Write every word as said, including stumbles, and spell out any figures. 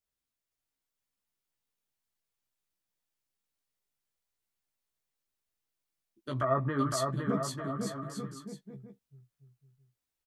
The bad news. The bad news.